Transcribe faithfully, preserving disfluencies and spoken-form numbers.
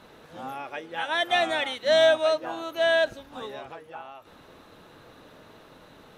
나간다 날이 되어보게 숨고